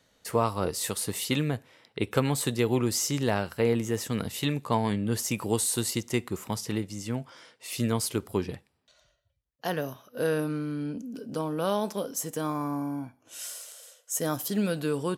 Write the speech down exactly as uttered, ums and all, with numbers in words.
Histoire sur ce film et comment se déroule aussi la réalisation d'un film quand une aussi grosse société que France Télévisions finance le projet. Alors, euh, dans l'ordre, c'est un, c'est un film de re-